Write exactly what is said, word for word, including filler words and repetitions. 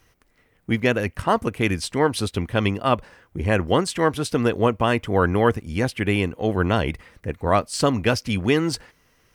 We've got a complicated storm system coming up. We had one storm system that went by to our north yesterday and overnight that brought some gusty winds.